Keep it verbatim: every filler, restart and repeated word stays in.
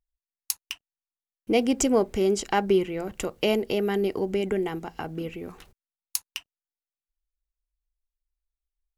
Negitimo penj abiriyo to en ema ne obedo namba abiriyo.